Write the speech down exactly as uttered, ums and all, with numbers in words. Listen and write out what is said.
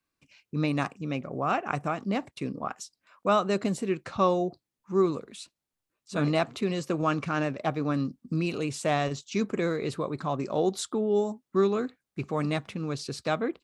You may not, you may go, what? I thought Neptune was. Well, they're considered co-rulers. So right. Neptune is the one kind of everyone immediately says. Jupiter is what we call the old school ruler before Neptune was discovered.